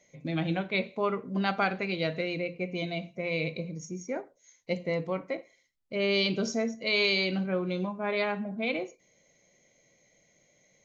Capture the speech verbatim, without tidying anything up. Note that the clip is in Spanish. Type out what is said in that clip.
Me imagino que es por una parte que ya te diré que tiene este ejercicio, este deporte. Eh, entonces eh, nos reunimos varias mujeres